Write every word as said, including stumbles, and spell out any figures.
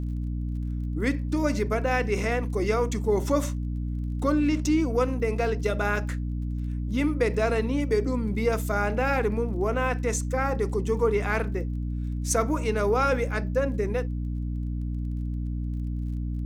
wittoji baɗaɗi hen ko yawti ko fof kolliti wonde ngal jaɓaka. yimɓe daraniɓe ɗum mbiya fandare mum wona teskade ko jogori arde, sabu ina wawi addande neɗɗo